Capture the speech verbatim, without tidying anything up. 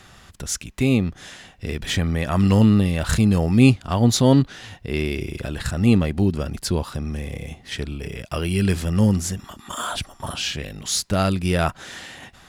תסקיטים, בשם אמנון אחי נעמי אהרונסון. הלחנים, העיבוד והניצוח הם של אריה לבנון. זה ממש ממש נוסטלגיה.